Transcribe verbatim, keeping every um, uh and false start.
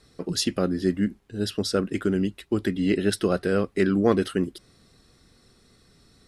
Aussi par des élus, responsables économiques, hôteliers, restaurateurs, est loin d'être unique.